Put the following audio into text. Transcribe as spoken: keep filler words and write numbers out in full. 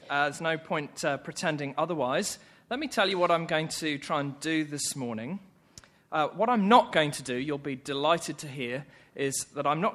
Uh, there's no point uh, pretending otherwise. Let me tell you what I'm going to try and do this morning. Uh, what I'm not going to do, you'll be delighted to hear, is that I'm not